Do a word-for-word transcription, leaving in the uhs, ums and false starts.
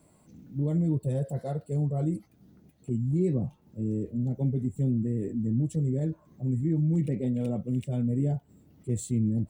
lugar me gustaría destacar que es un rally que lleva eh, una competición de, de mucho nivel a municipios muy pequeños de la provincia de Almería, que sin